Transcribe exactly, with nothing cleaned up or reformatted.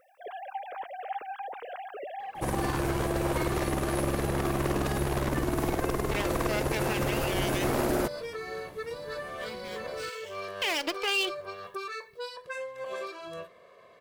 É, depende.